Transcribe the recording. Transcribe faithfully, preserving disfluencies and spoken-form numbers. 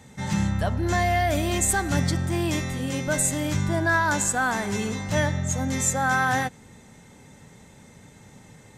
तब मैं यही समझती थी बस इतना सा ही है संसार।